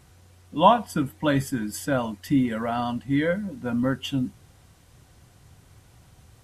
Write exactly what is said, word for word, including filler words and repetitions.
Lots of places sell tea around here, the merchant